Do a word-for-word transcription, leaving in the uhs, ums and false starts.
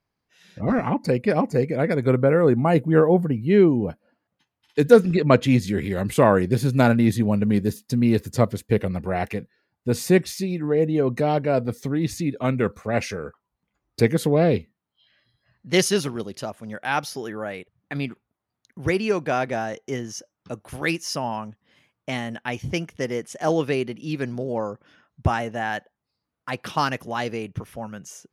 All right, I'll take it. I'll take it. I got to go to bed early. Mike, we are over to you. It doesn't get much easier here. I'm sorry. This is not an easy one to me. This, to me, is the toughest pick on the bracket. The six seed Radio Gaga, the three seed Under Pressure. Take us away. This is a really tough one. You're absolutely right. I mean, Radio Gaga is a great song, and I think that it's elevated even more by that iconic Live Aid performance